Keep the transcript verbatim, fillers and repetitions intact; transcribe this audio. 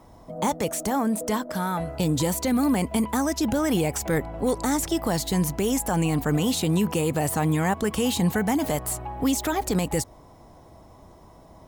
epic stones dot com. In just a moment, an eligibility expert will ask you questions based on the information you gave us on your application for benefits. We strive to make this